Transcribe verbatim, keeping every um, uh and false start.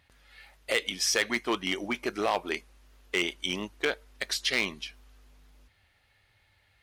È il seguito di "Wicked Lovely" e "Ink Exchange".